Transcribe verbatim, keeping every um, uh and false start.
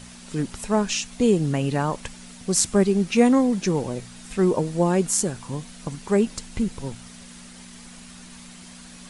Gloop thrush, being made out, was spreading general joy through a wide circle of great people.